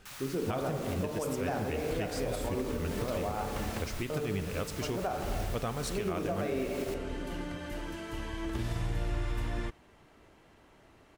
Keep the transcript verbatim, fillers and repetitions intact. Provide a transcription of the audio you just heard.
Nach dem Ende des Zweiten Weltkriegs ausführlich betreten. Der spätere Wiener Erzbischof war damals gerade mal